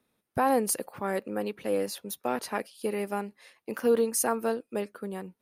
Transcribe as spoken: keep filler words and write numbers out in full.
Banans acquired many players from Spartak Yerevan, including Samvel Melkonyan.